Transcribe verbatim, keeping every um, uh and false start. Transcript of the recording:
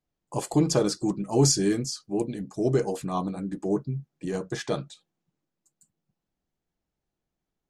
Aufgrund seines guten Aussehens wurden ihm Probeaufnahmen angeboten, die er bestand.